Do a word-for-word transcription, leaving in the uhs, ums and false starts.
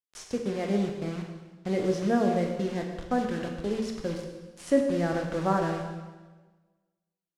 sticking at anything, and it was known that he had plundered a police post simply out of bravado.